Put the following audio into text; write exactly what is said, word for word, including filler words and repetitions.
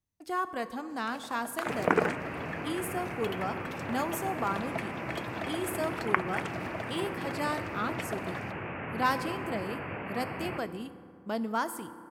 રાજા પ્રથમના શાસન દરમિયાન ઈસ પૂર્વ નવસો બાણુંથી ઈસ પૂર્વ એક હજાર આઠ સુધી રાજેન્દ્રએ રત્તેપદી, બનવાસી